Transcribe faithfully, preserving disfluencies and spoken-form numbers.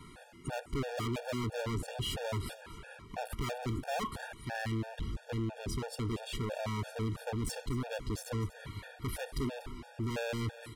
that the organizations of the impact and in this also the issue of food city that is still affecting the